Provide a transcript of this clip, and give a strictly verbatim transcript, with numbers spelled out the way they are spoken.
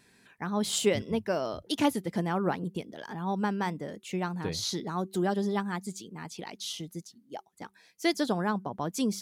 然后选那个一开始的可能要软一点的啦，然后慢慢的去让他试，然后主要就是让他自己拿起来吃，自己咬这样。所以这种让宝宝进食